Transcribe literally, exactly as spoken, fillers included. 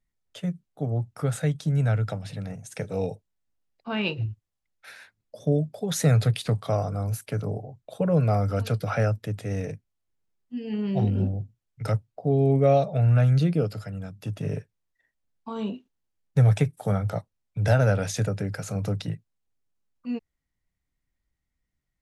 結構僕は最近になるかもしれないんですけど、はい。高校生の時とかなんですけど、コロナがちょっと流行ってて、うん。あの、学校がオンライン授業とかになってて、はい。で、まあ結構なんか、ダラダラしてたというか、その時。うん。